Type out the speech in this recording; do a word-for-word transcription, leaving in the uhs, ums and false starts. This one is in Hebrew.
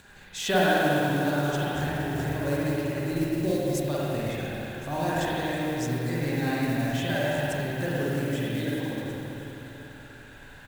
שלום, שלומכם, ברוכים הבאים לכדי עוד מספר תשע. האורח שלנו זה דבי עיניים, והשעה יחצה יותר בולטים שלי לפחות.